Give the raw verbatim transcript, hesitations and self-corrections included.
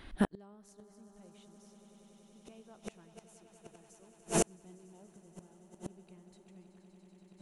At last, losing patience, he gave up trying to seize the vessel, and bending over the well, he began to drink.